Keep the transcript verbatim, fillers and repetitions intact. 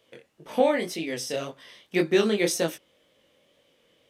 pouring into yourself, you're building yourself